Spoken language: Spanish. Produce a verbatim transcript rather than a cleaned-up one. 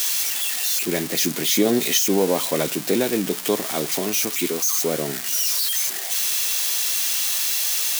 Durante su prisión estuvo bajo la tutela del doctor Alfonso Quiroz Cuarón.